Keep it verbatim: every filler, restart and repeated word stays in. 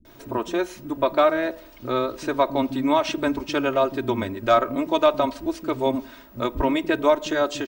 proces, după care uh, se va continua și pentru celelalte domenii. Dar, încă o dată am spus că vom uh, promite doar ceea ce